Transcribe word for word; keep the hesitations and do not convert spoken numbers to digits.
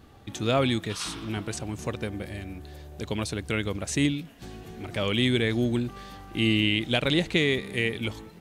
B dos W, que es una empresa muy fuerte en, en, de comercio electrónico en Brasil, Mercado Libre, Google. Y la realidad es que eh, los